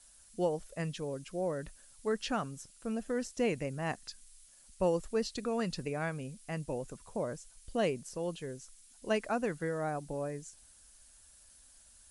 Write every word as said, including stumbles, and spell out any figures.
Wolfe and George Ward were chums from the first day they met. Both wished to go into the army, and both, of course, played soldiers, like other virile boys.